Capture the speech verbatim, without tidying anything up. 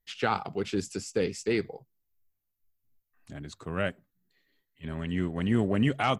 job, which is to stay stable. That is correct. You know, when you when you when you out